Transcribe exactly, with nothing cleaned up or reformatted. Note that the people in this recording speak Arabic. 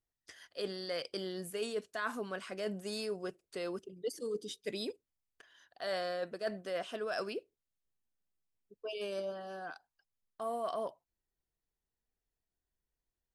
ال- الزي بتاعهم والحاجات دي وت... وتلبسه وتشتريه. آه، بجد حلوة قوي. و اه اه